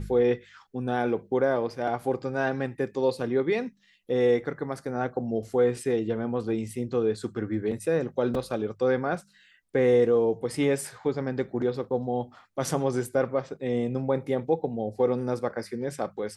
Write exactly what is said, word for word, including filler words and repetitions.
fue una locura, o sea, afortunadamente todo salió bien. Eh, creo que más que nada como fue ese, llamémosle instinto de supervivencia, el cual nos alertó de más, pero pues sí es justamente curioso cómo pasamos de estar bas- en un buen tiempo, como fueron unas vacaciones, a pues